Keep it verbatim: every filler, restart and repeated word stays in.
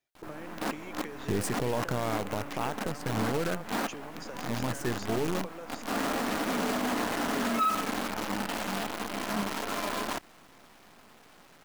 E aí você coloca a batata, cenoura, uma cebola.